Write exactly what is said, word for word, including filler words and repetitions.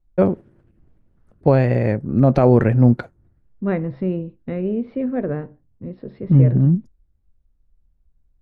pues no te aburres nunca. Bueno, sí, ahí sí es verdad, eso sí es cierto. Ujú.